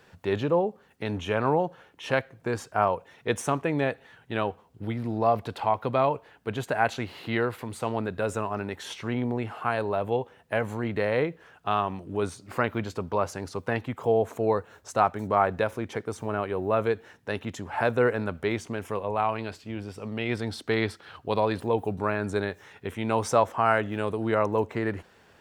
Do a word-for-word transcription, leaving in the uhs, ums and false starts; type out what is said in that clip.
digital in general, check this out. It's something that, you know, we love to talk about, but just to actually hear from someone that does it on an extremely high level every day um, was frankly just a blessing. So thank you, Cole, for stopping by. Definitely check this one out. You'll love it. Thank you to Heather in the basement for allowing us to use this amazing space with all these local brands in it. If you know Self-Hired, you know that we are located